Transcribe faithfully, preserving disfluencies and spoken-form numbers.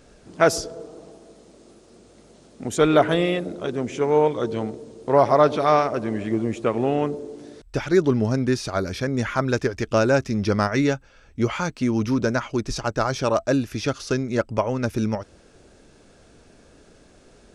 هسه مسلحين عندهم شغل، عندهم روح رجعة، عندهم يقدرون يشتغلون. تحريض المهندس على شن حملة اعتقالات جماعية يحاكي وجود نحو تسعة عشر ألف شخص يقبعون في المعتقلات